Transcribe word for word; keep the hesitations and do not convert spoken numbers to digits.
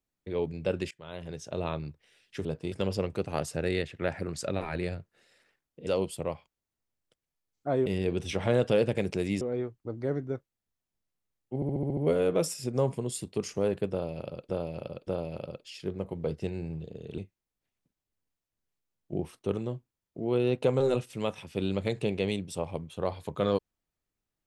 وبندردش معاها، نسالها عن، شوف لقيتنا مثلا قطعه اثريه شكلها حلو نسالها عليها. ده قوي بصراحه. ايوه إيه، بتشرح لنا طريقتها كانت لذيذه. ايوه ايوه، ده جامد ده. وبس سيبناهم في نص الطور شويه كده. ده ده شربنا كوبايتين إيه، وفطرنا، وكملنا لف في المتحف. المكان كان جميل بصراحه، بصراحه فكرنا